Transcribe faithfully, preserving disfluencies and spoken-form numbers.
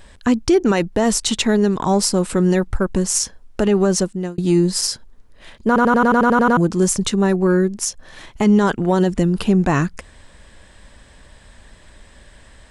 I did my best to turn them also from their purpose, but it was of no use. Not, not, not, not, not, not would listen to my words, and not one of them came back.